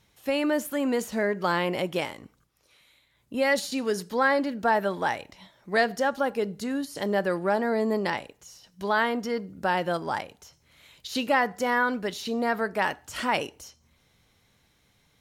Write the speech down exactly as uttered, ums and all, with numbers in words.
Famously misheard line again. Yes, she was blinded by the light, revved up like a deuce, another runner in the night. Blinded by the light. She got down, but she never got tight.